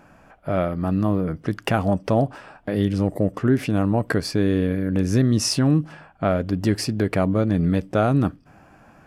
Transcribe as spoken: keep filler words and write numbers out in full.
euh, maintenant euh, plus de quarante ans, et ils ont conclu finalement que c'est les émissions euh, de dioxyde de carbone et de méthane